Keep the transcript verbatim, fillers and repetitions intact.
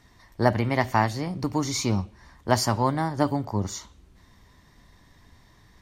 La primera fase, d'oposició; la segona, de concurs.